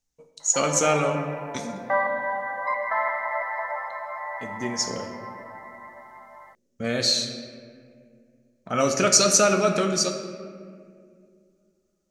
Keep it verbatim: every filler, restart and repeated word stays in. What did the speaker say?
سؤال سهل اهو. اديني سؤال. ماشي. انا قلت لك سؤال سهل بقى، انت قول لي سؤال.